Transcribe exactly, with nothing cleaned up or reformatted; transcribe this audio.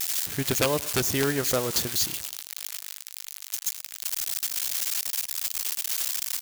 who developed the theory of relativity.